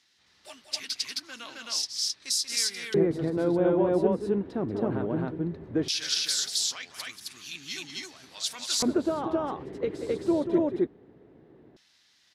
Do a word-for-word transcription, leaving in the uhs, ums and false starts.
Hysteria. Techno, where Watson? Tell me what, what happened. The sheriff's right, right through. He knew, he knew I was from the, from the start. start. Ex extorted.